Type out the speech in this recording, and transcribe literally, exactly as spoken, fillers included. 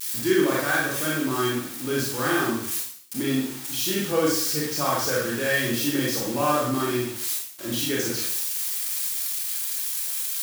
dude, like I have a friend of mine, Liz Brown. I mean, she posts TikToks every day and she makes a lot of money and she gets a